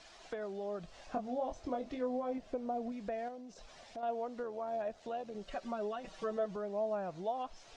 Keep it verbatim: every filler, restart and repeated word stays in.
Fair lord, have lost my dear wife and my wee bairns, and I wonder why I fled and kept my life, remembering all I have lost.